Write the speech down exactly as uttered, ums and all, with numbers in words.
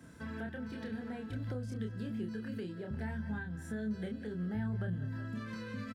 Và trong chương trình hôm nay chúng tôi xin được giới thiệu tới quý vị giọng ca Hoàng Sơn đến từ Melbourne.